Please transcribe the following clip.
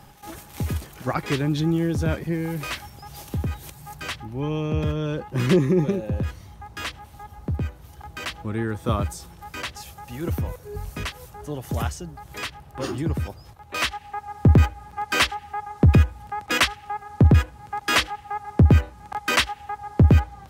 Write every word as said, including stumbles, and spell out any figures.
rocket engineers out here. What? What? What are your thoughts? It's beautiful. It's a little flaccid, but beautiful.